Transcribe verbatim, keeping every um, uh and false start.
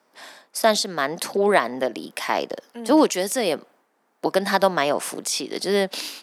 算是蛮突然的离开的，嗯、就我觉得这也我跟他都蛮有福气的，就是